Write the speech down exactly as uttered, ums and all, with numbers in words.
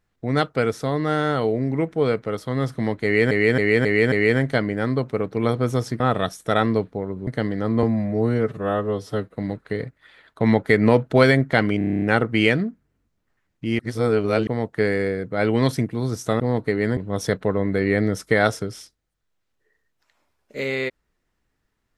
Una persona o un grupo de personas como que vienen, que vienen, que vienen, que vienen, que vienen caminando, pero tú las ves así como arrastrando por, caminando muy raro, o sea, como que, como que no pueden caminar bien. Y eso de verdad como que algunos incluso están como que vienen hacia por donde vienes, ¿qué haces?